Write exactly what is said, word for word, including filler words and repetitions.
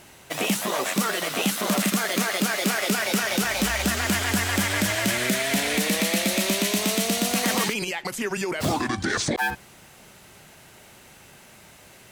Material that murder the dance floor.